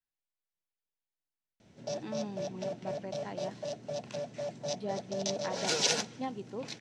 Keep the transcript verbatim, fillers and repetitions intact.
Mhm, menyebar peta ya. Jadi ada tekniknya gitu?